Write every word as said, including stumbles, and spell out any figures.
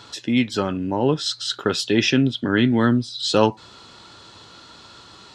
It feeds on molluscs, crustaceans, marine worms, salp